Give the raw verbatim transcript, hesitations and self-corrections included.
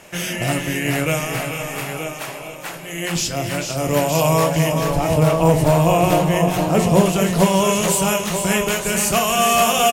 امیرانی شه عراقی فخر آفاقی از حوض کوثر میبد سال